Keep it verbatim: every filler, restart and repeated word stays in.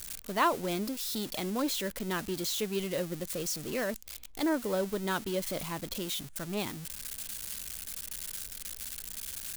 Without wind, heat, and moisture could not be distributed over the face of the Earth, and our globe would not be a fit habitation for man.